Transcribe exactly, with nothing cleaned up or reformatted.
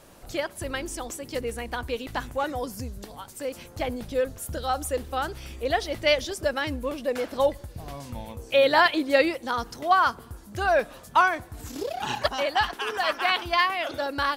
Même si on sait qu'il y a des intempéries parfois, mais on se dit, oh, tu sais, canicule, petite robe, c'est le fun. Et là, j'étais juste devant une bouche de métro. Oh mon Dieu. Et là, il y a eu, dans trois, deux, un, et là, tout le derrière de ma